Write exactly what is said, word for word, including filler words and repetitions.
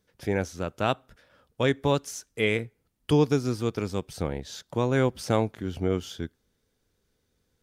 de finanças à T A P, ou a hipótese é todas as outras opções? Qual é a opção que os meus